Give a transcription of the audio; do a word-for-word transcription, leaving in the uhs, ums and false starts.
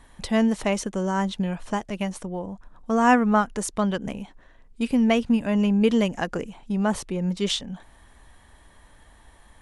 turned the face of the large mirror flat against the wall, while I remarked despondently, "You can make me only middling ugly. You must be a magician."